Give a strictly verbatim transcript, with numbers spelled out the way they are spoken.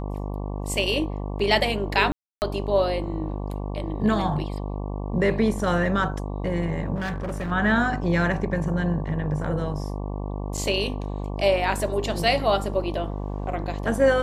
¿Sí? ¿Pilates en campo o tipo en, en, no, en el piso? De piso, de mat, eh, una vez por semana, y ahora estoy pensando en, en empezar dos. ¿Sí? Eh, ¿Hace mucho haces o hace poquito arrancaste? Hace dos